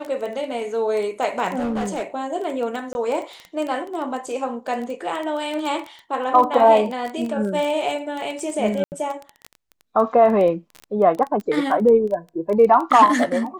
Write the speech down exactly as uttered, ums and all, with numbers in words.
cái vấn đề này rồi, tại bản thân đã Ừm. trải qua rất là nhiều năm rồi ấy, nên là lúc nào mà chị Hồng cần thì cứ alo em ha, hoặc là hôm Ok. nào hẹn, à, đi cà Ừm. phê em, a, em chia sẻ Ừm. thêm cho. Ok Huyền, bây giờ chắc là chị À. phải đi rồi, chị phải đi đón con tại mẹ muốn